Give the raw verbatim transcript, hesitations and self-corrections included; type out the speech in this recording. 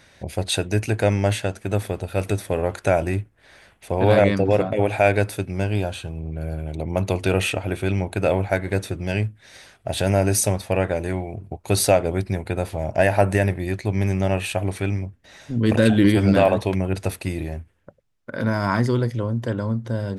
فاتشدت لكام مشهد كده فدخلت اتفرجت عليه. فهو لا جامد يعتبر فعلا. اول حاجه جت في دماغي، عشان آه، لما انت قلت لي رشح لي فيلم وكده اول حاجه جت في دماغي، عشان انا لسه متفرج عليه و- والقصه عجبتني وكده. فاي حد يعني بيطلب مني ان انا ارشح له فيلم وده برشح له اللي بيجي في الفيلم ده على طول دماغك. من غير تفكير يعني. انا عايز اقول لك، لو انت لو انت